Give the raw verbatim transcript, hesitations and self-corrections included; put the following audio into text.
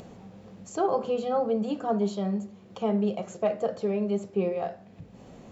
so occasional windy conditions can be expected during this period